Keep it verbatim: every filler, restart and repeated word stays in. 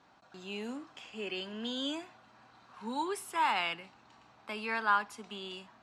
You kidding me? Who said that you're allowed to be